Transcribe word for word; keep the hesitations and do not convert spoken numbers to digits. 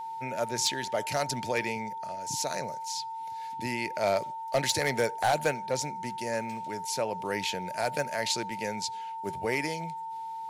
of this series by contemplating uh, silence. The uh, understanding that Advent doesn't begin with celebration. Advent actually begins with waiting